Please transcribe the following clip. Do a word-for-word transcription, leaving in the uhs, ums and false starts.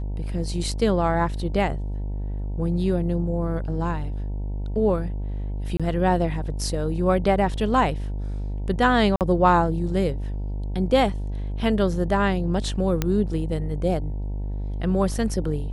because you still are after death, when you are no more alive. Or, if you had rather have it so, you are dead after life, but dying all the while you live, and death handles the dying much more rudely than the dead, and more sensibly,